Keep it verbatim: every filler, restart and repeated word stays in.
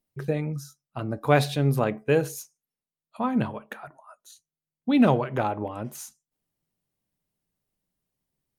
things, on the questions like this, oh, I know what God wants. We know what God wants.